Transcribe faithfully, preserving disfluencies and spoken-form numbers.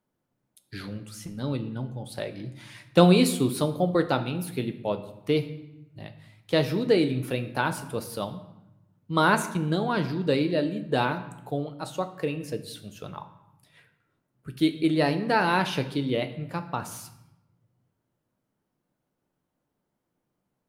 junto, senão ele não consegue. Então, isso são comportamentos que ele pode ter, né, que ajuda ele a enfrentar a situação, mas que não ajuda ele a lidar com a sua crença disfuncional. Porque ele ainda acha que ele é incapaz.